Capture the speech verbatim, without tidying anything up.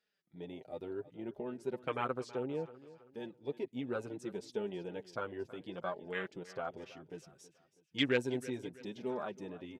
many other unicorns that have come out of Estonia, then look at eResidency of Estonia the next time you're thinking about where to establish your business. eResidency is a digital identity